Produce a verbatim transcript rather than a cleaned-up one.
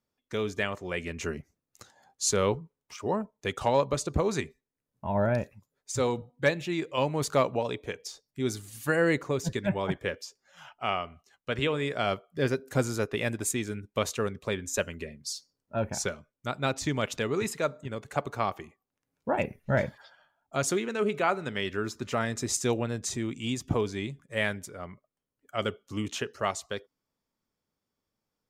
goes down with a leg injury. So, sure, they call up Buster Posey. All right. So, Benji almost got Wally Pitts. He was very close to getting Wally Pitts. Um, but he only, uh, there's because at the end of the season, Buster only played in seven games. Okay. So, not not too much there. But at least he got, you know, the cup of coffee. Right, right. Uh, so, even though he got in the majors, the Giants, they still wanted to ease Posey and um, other blue chip prospect